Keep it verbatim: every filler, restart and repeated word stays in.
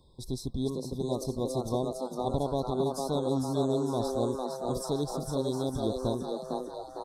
Стесипил двенадцать двадцать два обрабатывается бензиновым маслом в целях сохранения объекта.